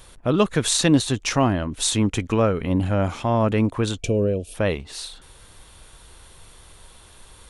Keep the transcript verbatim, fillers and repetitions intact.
A look of sinister triumph seemed to glow in her hard inquisitorial face.